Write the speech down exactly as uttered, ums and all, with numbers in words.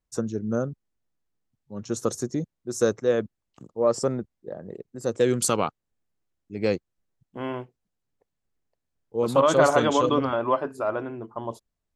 سان جيرمان، مانشستر سيتي لسه هيتلعب. هو اصلا يعني لسه هيتلعب يوم سبعة اللي جاي. امم هو بس الماتش اقول لك على اصلا حاجه ان شاء برضو، الله. انا الواحد زعلان ان محمد